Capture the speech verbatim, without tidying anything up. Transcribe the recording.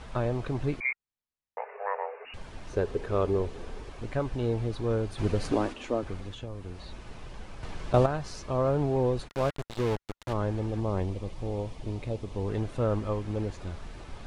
I am completely, said the Cardinal, accompanying his words with a slight shrug of the shoulders. Alas, our own wars quite absorb the time and the mind of a poor, incapable, infirm old minister.